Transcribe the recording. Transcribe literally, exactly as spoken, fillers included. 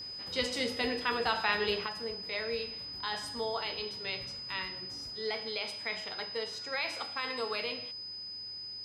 Just to spend time with our family, have something very uh, small and intimate and like less pressure. Like the stress of planning a wedding